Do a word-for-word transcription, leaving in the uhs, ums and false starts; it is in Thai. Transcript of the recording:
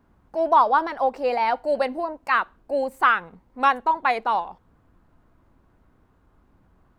กูบอกว่ามันโอเคแล้วกูเป็นผู้กำกับกูสั่งมันต้องไปต่อ